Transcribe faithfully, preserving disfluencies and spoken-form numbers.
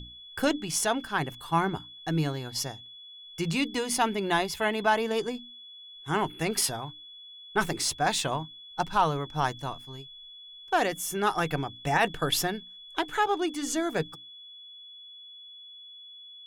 Could be some kind of karma, Emilio said. Did you do something nice for anybody lately? I don't think so. Nothing special, Apollo replied thoughtfully. But it's not like I'm a bad person. I probably deserve it.